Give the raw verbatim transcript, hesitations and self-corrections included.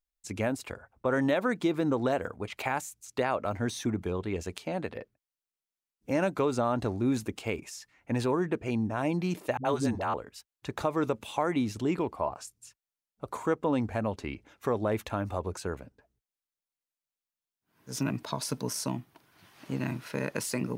against her, but are never given the letter, which casts doubt on her suitability as a candidate. Anna goes on to lose the case and is ordered to pay ninety thousand dollars to cover the party's legal costs, a crippling penalty for a lifetime public servant. It's an impossible sum, you know, for a single